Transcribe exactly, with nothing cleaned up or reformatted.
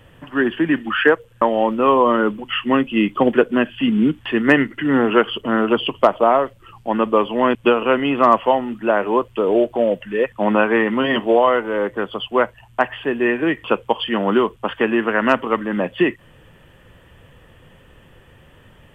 Gracie, les bouchettes, on a un bout de chemin qui est complètement fini. C'est même plus un, res- un resurfaçage. On a besoin de remise en forme de la route euh, au complet. On aurait aimé voir euh, que ce soit accéléré, cette portion-là, parce qu'elle est vraiment problématique.